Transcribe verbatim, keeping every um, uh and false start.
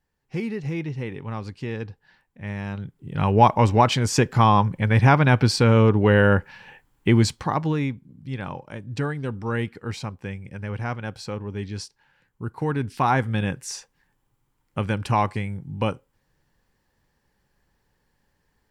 Hated, hated, hated when I was a kid. And, you know, I was watching a sitcom and they'd have an episode where it was probably, you know, during their break or something. And they would have an episode where they just recorded five minutes of them talking, but